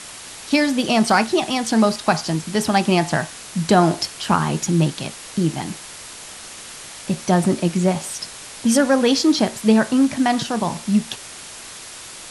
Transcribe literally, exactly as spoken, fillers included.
Here's the answer. I can't answer most questions, but this one I can answer. Don't try to make it even. It doesn't exist. These are relationships. They are incommensurable. You